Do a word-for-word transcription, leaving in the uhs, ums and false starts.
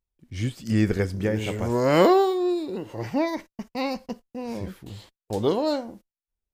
Juste, il les dresse bien. Je... C'est fou. Pour de vrai.